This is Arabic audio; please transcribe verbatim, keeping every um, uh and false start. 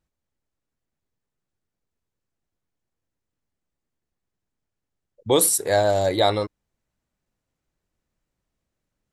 بص آه، يعني